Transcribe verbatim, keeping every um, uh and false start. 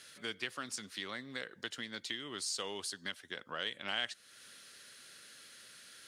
the difference in feeling there between the two was so significant, right? And I actually